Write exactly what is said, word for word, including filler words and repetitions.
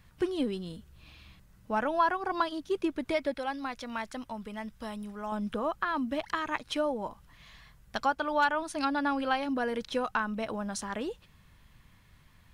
bengi wingi. Warung-warung Remang iki dibedhek dodolan macem-macem ombenan banyu londo ambek arak Jawa. Teko telu warung sing ana nang wilayah Balerejo ambek Wonosari